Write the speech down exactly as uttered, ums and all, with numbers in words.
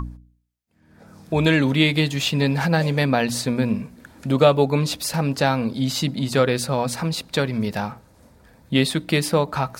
오늘 우리에게 주시는 하나님의 말씀은 누가복음 십삼 장 이십이 절에서 삼십 절입니다. 예수께서 각